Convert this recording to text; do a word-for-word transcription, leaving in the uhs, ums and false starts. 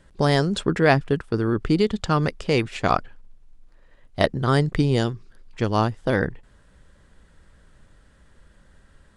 Plans were drafted for the repeated atomic cave shot at nine p m July third.